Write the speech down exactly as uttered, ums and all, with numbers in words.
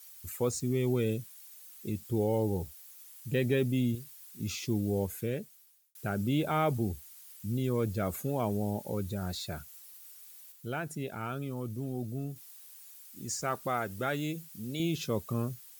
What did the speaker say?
ìfọ́síwẹ́wẹ́ ètò ọrọ̀ gẹ́gẹ́ bí ìṣòwò ọ̀fẹ́ tàbí ààbò ní ọjà fún àwọn ọjà àṣà. Láti àárín ọdún ogún, ìsapá àgbáyé ní ìṣọ̀kan